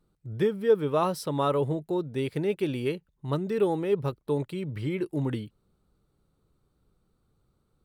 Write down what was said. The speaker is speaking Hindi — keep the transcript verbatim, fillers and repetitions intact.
दिव्य विवाह समारोहों को देखने के लिए मंदिरों में भक्तों की भीड़ उमड़ी।